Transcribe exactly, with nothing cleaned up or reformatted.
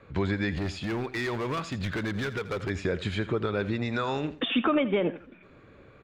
poser des questions et on va voir si tu connais bien ta Patricia. Tu fais quoi dans la vie, Ninon? Je suis comédienne.